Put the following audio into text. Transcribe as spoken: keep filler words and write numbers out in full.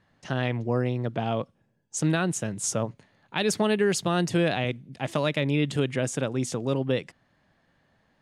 time worrying about some nonsense. So I just wanted to respond to it. I, I felt like I needed to address it at least a little bit.